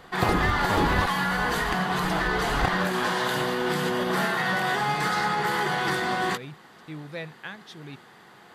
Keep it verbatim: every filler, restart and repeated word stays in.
He will then actually